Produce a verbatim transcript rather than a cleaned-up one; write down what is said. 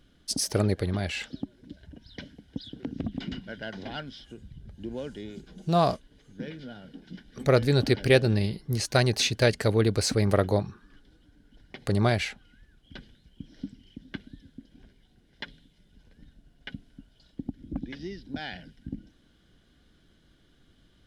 стороны, понимаешь? Но продвинутый преданный не станет считать кого-либо своим врагом. Понимаешь?